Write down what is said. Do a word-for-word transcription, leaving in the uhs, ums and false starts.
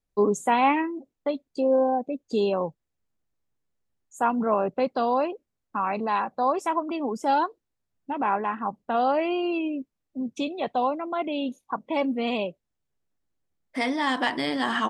Từ sáng tới trưa tới chiều, xong rồi tới tối. Hỏi là tối sao không đi ngủ sớm, nó bảo là học tới chín giờ tối nó mới đi học thêm về. Thế là bạn ấy là học